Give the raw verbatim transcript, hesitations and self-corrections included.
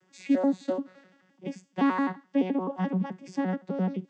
delicioso, está pero aromatizada toda